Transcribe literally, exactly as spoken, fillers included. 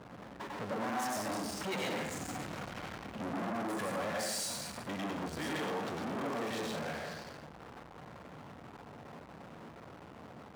The mass conspires to move from X equals zero to new location X.